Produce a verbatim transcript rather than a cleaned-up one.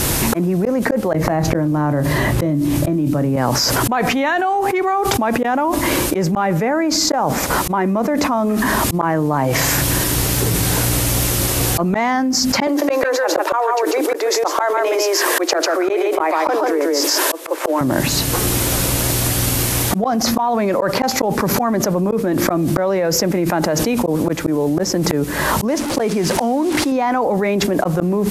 And he really could play faster and louder than anybody else. My piano, he wrote, my piano is my very self, my mother tongue, my life. A man's ten fingers have the power to reproduce the harmonies which are created by hundreds of performers. Once, following an orchestral performance of a movement from Berlioz' Symphonie Fantastique, which we will listen to, Liszt played his own piano arrangement of the movement